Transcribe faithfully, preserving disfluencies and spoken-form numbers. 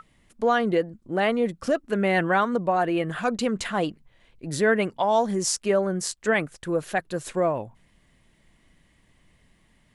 Blinded, Lanyard clipped the man round the body and hugged him tight, exerting all his skill and strength to effect a throw.